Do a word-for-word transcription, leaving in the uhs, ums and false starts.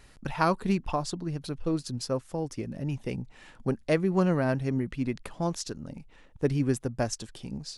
But how could he possibly have supposed himself faulty in anything, when everyone around him repeated constantly that he was the best of kings?